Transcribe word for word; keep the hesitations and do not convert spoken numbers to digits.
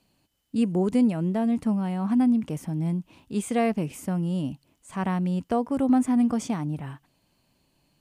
이 모든 연단을 통하여 하나님께서는 이스라엘 백성이 사람이 떡으로만 사는 것이 아니라